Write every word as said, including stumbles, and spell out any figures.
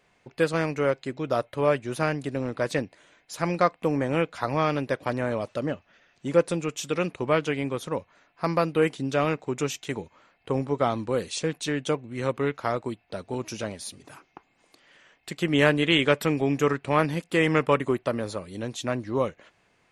북대서양조약기구 나토와 유사한 기능을 가진 삼각동맹을 강화하는 데 관여해왔다며 이 같은 조치들은 도발적인 것으로 한반도의 긴장을 고조시키고 동북아 안보에 실질적 위협을 가하고 있다고 주장했습니다. 특히 미한일이 이 같은 공조를 통한 핵게임을 벌이고 있다면서 이는 지난 유월